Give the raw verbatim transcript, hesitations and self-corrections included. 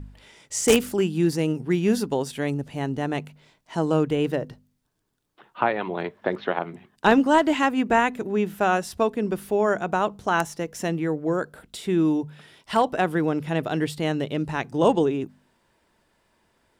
safely using reusables during the pandemic. Hello, David. Hi, Emily. Thanks for having me. I'm glad to have you back. We've uh, spoken before about plastics and your work to help everyone kind of understand the impact globally.